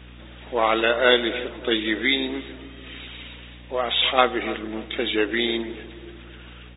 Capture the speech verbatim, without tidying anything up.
وعلى آله الطيبين وأصحابه المنتجبين